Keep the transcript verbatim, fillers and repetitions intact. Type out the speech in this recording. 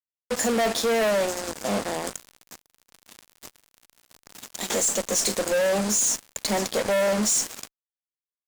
come back here and, I don't know, I guess get the stupid wolves, pretend to get wolves.